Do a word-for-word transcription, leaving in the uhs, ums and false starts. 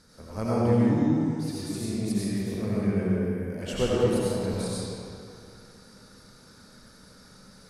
Vraiment du goût, c'est aussi c'est un choix de